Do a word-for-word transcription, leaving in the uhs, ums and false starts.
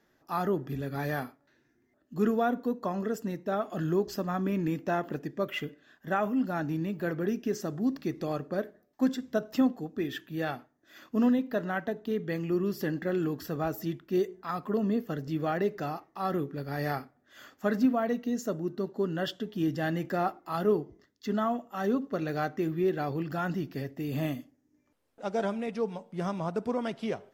आरोप भी लगाया। गुरुवार को कांग्रेस नेता और लोकसभा में नेता प्रतिपक्ष राहुल गांधी ने गड़बड़ी के सबूत के तौर पर कुछ तथ्यों को पेश किया। उन्होंने कर्नाटक के बेंगलुरु सेंट्रल लोकसभा सीट के आंकड़ों में फर्जीवाड़े का आरोप लगाया। फर्जीवाड़े के सबूतों को नष्ट किए जाने का आरोप चुनाव आयोग पर लगाते हुए राहुल गांधी कहते हैं, अगर हमने जो यहाँ महादपुरों में किया